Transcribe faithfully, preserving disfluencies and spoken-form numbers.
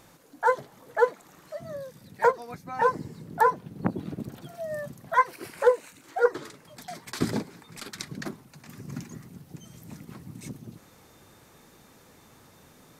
Careful, Wishbone.